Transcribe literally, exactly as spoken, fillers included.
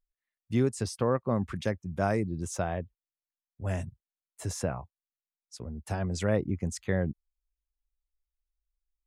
view its historical and projected value to decide when to sell. So when the time is right, you can secure